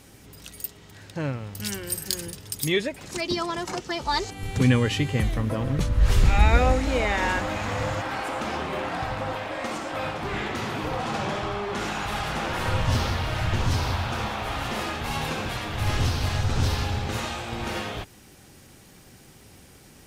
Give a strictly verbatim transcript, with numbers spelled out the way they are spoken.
Hmm. Mm-hmm. Music? Radio one oh four point one. We know where she came from, don't we? Oh, yeah.